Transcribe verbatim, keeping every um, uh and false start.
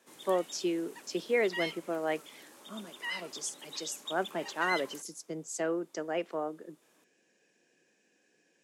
to to hear is when people are like, oh my God, I just I just love my job. I just it's been so delightful.